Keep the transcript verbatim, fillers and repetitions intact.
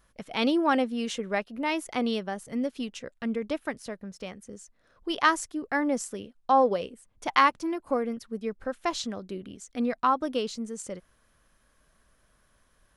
If any one of you should recognize any of us in the future under different circumstances, we ask you earnestly, always, to act in accordance with your professional duties and your obligations as citizens.